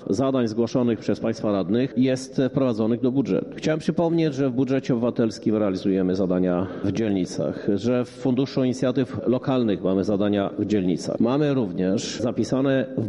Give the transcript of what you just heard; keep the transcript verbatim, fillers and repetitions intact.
zadań zgłoszonych przez Państwa radnych jest wprowadzonych do budżetu. Chciałem przypomnieć, że w budżecie obywatelskim realizujemy zadania w dzielnicach, że w Funduszu Inicjatyw Lokalnych mamy zadania w dzielnicach. Mamy również zapisane w